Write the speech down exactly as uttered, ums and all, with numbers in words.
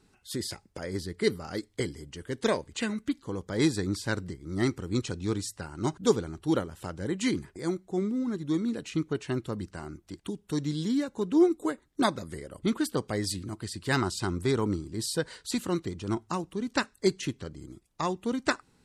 Si sa, paese che vai è legge che trovi. C'è un piccolo paese in Sardegna, in provincia di Oristano, dove la natura la fa da regina. È un comune di duemilacinquecento abitanti. Tutto idilliaco dunque? No, davvero. In questo paesino, che si chiama San Vero Milis, si fronteggiano autorità e cittadini. Autorità